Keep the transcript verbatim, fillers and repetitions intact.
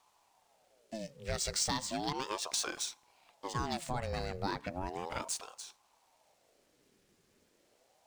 Your success, you limit your success. There's only forty million black people in the United States.